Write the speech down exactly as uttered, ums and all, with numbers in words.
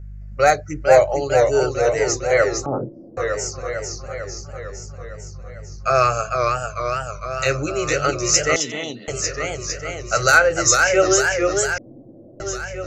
Black people Black are only people good for this. Uh, uh, uh, and we need to understand a lot of this killing.